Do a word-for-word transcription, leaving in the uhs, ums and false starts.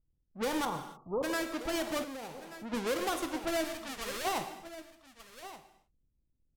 ஏமா ஒரு நாள் குப்பையை போடுங்க, இது ஒரு மாசம் குப்பையா இருக்கும் போலயே.